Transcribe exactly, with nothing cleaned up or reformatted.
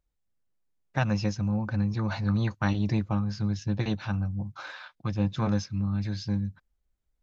干了些什么，我可能就很容易怀疑对方是不是背叛了我，或者做了什么就是